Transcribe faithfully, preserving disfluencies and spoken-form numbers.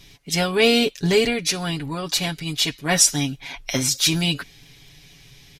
Del Rey later joined World Championship Wrestling as Jimmy